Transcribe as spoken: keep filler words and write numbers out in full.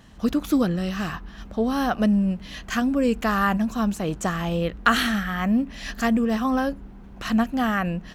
โอ้ยทุกส่วนเลยค่ะเพราะว่ามันทั้งบริการทั้งความใส่ใจอาหารการดูแลห้องแล้วพนักงาน